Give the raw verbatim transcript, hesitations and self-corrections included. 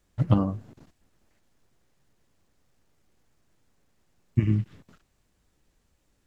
Ờ. Ừm.